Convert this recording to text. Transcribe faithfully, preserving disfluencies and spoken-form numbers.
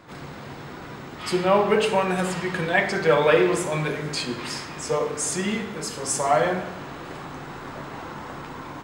To know which one has to be connected, there are labels on the ink tubes. So C is for cyan,